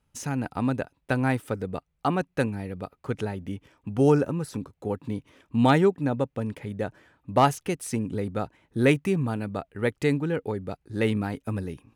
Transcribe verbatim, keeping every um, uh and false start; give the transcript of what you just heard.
ꯃꯁꯥꯟꯅ ꯑꯃꯗ ꯇꯉꯥꯏꯐꯗꯕ ꯑꯃꯠꯇ ꯉꯥꯏꯔꯕ ꯈꯨꯠꯂꯥꯏꯗꯤ ꯕꯣꯜ ꯑꯃꯁꯨꯡ ꯀꯣꯔꯠꯅꯤ꯫ ꯃꯥꯌꯣꯛꯅꯕ ꯄꯟꯈꯩꯗ ꯕꯥꯁꯀꯦꯠꯁꯤꯡ ꯂꯩꯕ ꯂꯩꯇꯦꯝ ꯃꯥꯟꯅꯕ ꯔꯦꯛꯇꯦꯡꯒꯨꯂꯔ ꯑꯣꯏꯕ ꯂꯩꯃꯥꯏ ꯑꯃ ꯂꯩ꯫